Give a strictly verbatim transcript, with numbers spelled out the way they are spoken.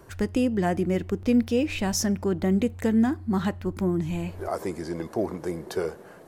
राष्ट्रपति Vladimir Putin के शासन को दंडित करना महत्वपूर्ण है। I think is an important thing to